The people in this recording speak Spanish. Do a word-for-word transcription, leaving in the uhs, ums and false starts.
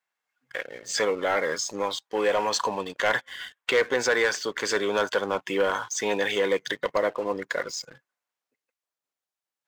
eh, celulares nos pudiéramos comunicar, ¿qué pensarías tú que sería una alternativa sin energía eléctrica para comunicarse?